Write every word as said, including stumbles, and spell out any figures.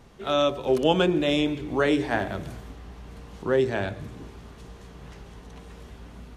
of a woman named Rahab. Rahab.